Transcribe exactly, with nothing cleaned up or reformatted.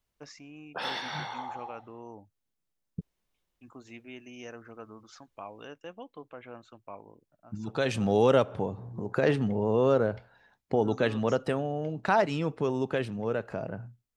assim, por exemplo, de um jogador, inclusive ele era o jogador do São Paulo, ele até voltou para jogar no São Paulo. Lucas Moura, pô, Lucas Moura. Pô, Lucas Moura tem um carinho pelo Lucas Moura, cara.